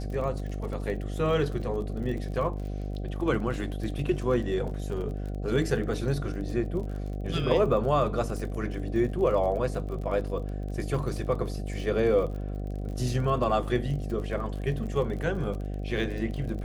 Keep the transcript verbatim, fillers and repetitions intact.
et cetera. Est-ce que tu préfères travailler tout seul? Est-ce que tu es en autonomie, et cetera. Et du coup, bah, moi je vais tout expliquer, tu vois, il est en plus, euh, ça se voyait que ça lui passionnait ce que je lui disais et tout. Et je dis, bah ouais, bah moi, grâce à ces projets de jeux vidéo et tout, alors en vrai, ça peut paraître, c'est sûr que c'est pas comme si tu gérais euh, dix humains dans la vraie vie qui doivent gérer un truc et tout, tu vois, mais quand même, euh, gérer des équipes de